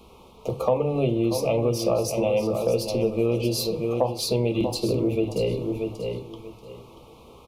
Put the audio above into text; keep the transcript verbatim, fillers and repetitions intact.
The commonly used anglicised name refers to the village's proximity to the River Dee.